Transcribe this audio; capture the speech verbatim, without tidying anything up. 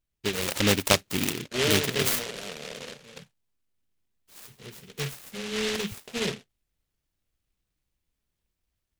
えー、アメリカっていうグループです。エスエヌエル コー